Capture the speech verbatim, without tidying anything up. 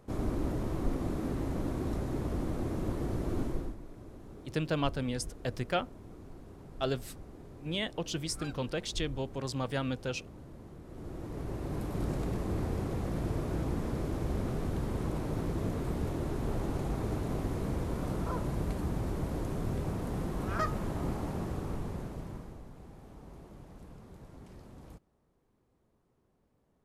I tym tematem jest etyka, ale w nieoczywistym kontekście, bo porozmawiamy też